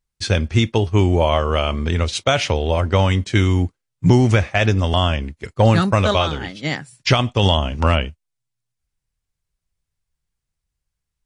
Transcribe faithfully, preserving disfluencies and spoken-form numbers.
and people who are, um, you know, special are going to move ahead in the line, go in Jump front of line, others. Yes. Jump the line, right.